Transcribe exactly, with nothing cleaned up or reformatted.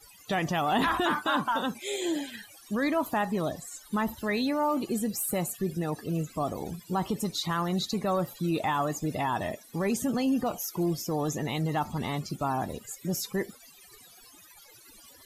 Don't tell her. Rude or fabulous? My three-year-old is obsessed with milk in his bottle, like it's a challenge to go a few hours without it. Recently, he got school sores and ended up on antibiotics. The script...